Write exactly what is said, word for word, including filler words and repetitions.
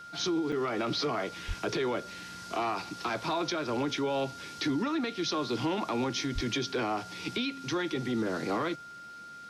Absolutely right. I'm sorry. I tell you what, uh, I apologize. I want you all to really make yourselves at home. I want you to just uh, eat, drink, and be merry, all right?